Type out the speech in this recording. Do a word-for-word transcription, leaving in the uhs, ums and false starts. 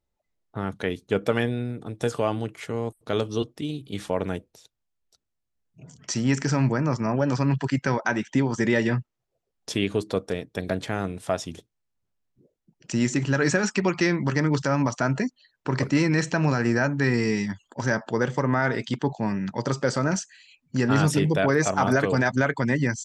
Ah, ok, yo también antes jugaba mucho Call of Duty y Fortnite. Sí, es que son buenos, ¿no? Bueno, son un poquito adictivos, diría yo. Sí, justo te, te enganchan fácil. Sí, sí, claro. ¿Y sabes qué? ¿Por qué, por qué me gustaban bastante? Porque Porque, tienen esta modalidad de, o sea, poder formar equipo con otras personas y al ah, mismo sí, tiempo te, te puedes armabas hablar con, tu, hablar con ellas.